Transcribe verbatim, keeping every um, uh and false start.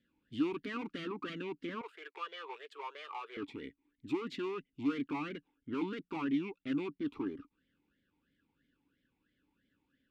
યોરકાડ તાલુકાનો કયો ફિરકોને વહેંચવામાં આવ્યો છે? જે છે યોરકાડ, વેલ્લક્કાડી અને તિથુર.